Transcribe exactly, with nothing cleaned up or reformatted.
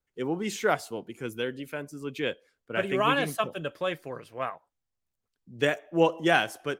It will be stressful because their defense is legit. But, but I Iran think has something to play for as well. That well, yes, but